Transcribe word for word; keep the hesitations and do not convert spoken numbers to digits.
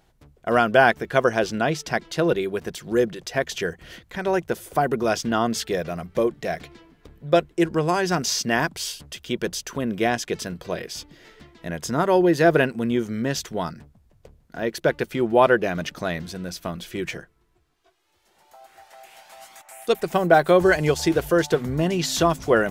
Around back, the cover has nice tactility with its ribbed texture, kind of like the fiberglass non-skid on a boat deck. But it relies on snaps to keep its twin gaskets in place, and it's not always evident when you've missed one. I expect a few water damage claims in this phone's future. Flip the phone back over and you'll see the first of many software